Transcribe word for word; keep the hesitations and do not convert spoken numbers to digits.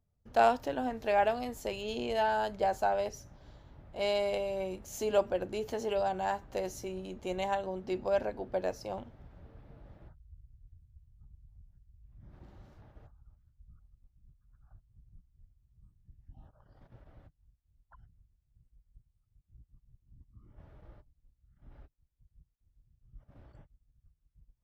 resultados te los entregaron enseguida, ya sabes eh, si lo perdiste, si lo ganaste, si tienes algún tipo de recuperación.